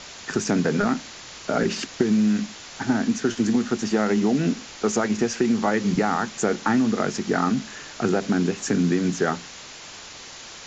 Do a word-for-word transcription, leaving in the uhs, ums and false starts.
Christian Bender. Ich bin inzwischen siebenundvierzig Jahre jung. Das sage ich deswegen, weil die Jagd seit einunddreißig Jahren, also seit meinem sechzehnten Lebensjahr,